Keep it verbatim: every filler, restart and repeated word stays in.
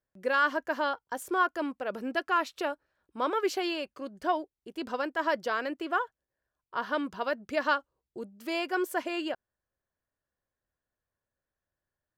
ग्राहकः अस्माकं प्रबन्धकाश्च मम विषये क्रुद्धौ इति भवन्तः जानन्ति वा? अहं भवद्भ्यः उद्वेगं सहेय।